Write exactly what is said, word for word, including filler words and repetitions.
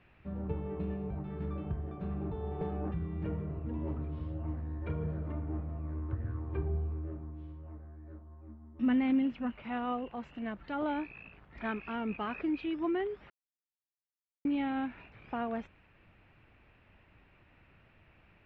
My name is Raquel Austin Abdullah. Um, I'm a Barkindji woman, near Far West.